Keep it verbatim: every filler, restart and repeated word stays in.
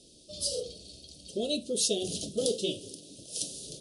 twenty percent protein.